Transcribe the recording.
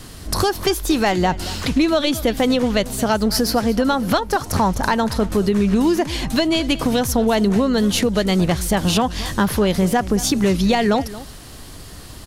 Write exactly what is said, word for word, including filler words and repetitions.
Festival. L'humoriste Fanny Rouvette sera donc ce soir et demain vingt heures trente à l'entrepôt de Mulhouse. Venez découvrir son One Woman Show. Bon anniversaire Jean. Info et résa possible via l'entrepôt.